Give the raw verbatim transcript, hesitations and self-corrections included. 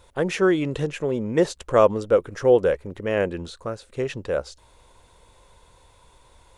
I'm sure he intentionally missed problems about control deck and command in his classification test.